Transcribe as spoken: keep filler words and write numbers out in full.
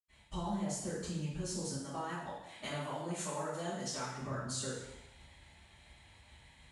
Paul has thirteen epistles in the Bible, and of only four of them is Doctor Barton certified.